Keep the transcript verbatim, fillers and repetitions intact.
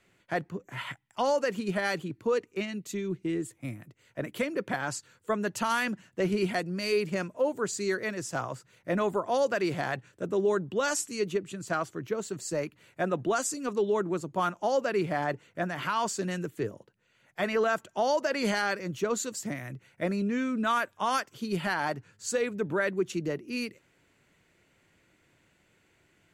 had put, all that he had, he put into his hand. And it came to pass from the time that he had made him overseer in his house and over all that he had, that the Lord blessed the Egyptian's house for Joseph's sake. And the blessing of the Lord was upon all that he had in the house and in the field. And he left all that he had in Joseph's hand, and he knew not aught he had, save the bread which he did eat.